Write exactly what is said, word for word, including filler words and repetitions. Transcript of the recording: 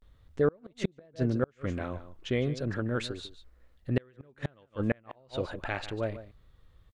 There were only two beds in the nursery now, Jane's and her nurse's, and there was no kennel, for Nana also had passed away.